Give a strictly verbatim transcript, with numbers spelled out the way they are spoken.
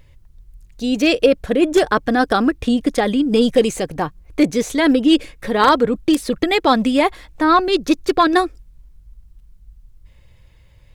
की जे एह् फ्रिज अपना कम्म ठीक चाल्ली नेईं करी सकदा ते जिसलै मिगी खराब रुट्टी सु'ट्टने पौंदी ऐ तां में जिच्च पौन्नां।